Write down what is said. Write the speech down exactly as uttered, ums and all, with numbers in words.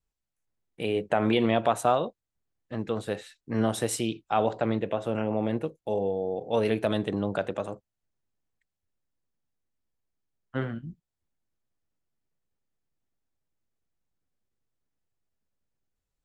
eh, también me ha pasado. Entonces, no sé si a vos también te pasó en algún momento o, o directamente nunca te pasó. Ujú.